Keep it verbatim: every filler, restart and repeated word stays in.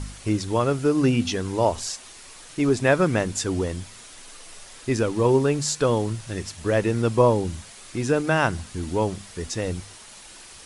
He's one of the Legion lost. He was never meant to win. He's a rolling stone, and it's bred in the bone. He's a man who won't fit in.